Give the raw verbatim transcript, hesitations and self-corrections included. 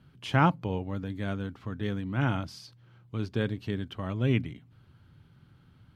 chapel where they gathered for daily mass was dedicated to Our Lady.